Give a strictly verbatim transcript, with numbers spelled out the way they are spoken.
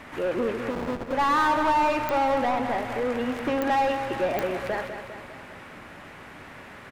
Get into Broadway, full and until he's too late to get his up.